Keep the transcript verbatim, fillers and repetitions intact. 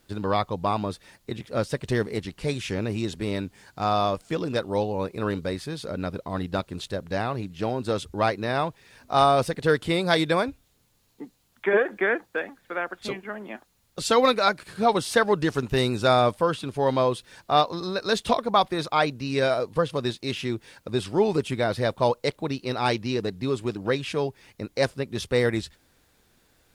President Barack Obama's edu- uh, Secretary of Education. He has been uh, filling that role on an interim basis. Uh, now that Arne Duncan stepped down, he joins us right now. Uh, Secretary King, how you doing? Good, good. Thanks for the opportunity so, to join you. So I want to cover several different things. Uh, first and foremost, uh, let, let's talk about this idea, first of all, this issue, this rule that you guys have called Equity in Idea that deals with racial and ethnic disparities.